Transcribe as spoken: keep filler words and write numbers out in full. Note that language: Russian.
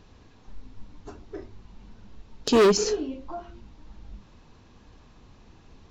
кейс